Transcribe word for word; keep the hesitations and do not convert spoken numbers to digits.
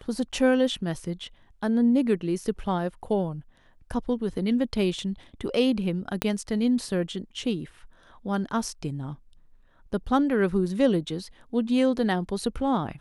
'Twas a churlish message and a niggardly supply of corn, coupled with an invitation to aid him against an insurgent chief, one Astina, the plunder of whose villages would yield an ample supply.